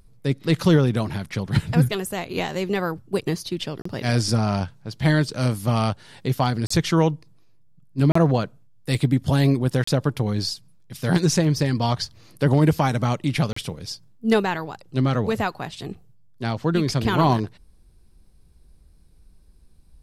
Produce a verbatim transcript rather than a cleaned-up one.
They they clearly don't have children. I was going to say, yeah, they've never witnessed two children play. As uh, as parents of uh, a five and a six-year-old, no matter what, they could be playing with their separate toys. If they're in the same sandbox, they're going to fight about each other's toys. No matter what. No matter what. Without question. Now, if we're doing something wrong,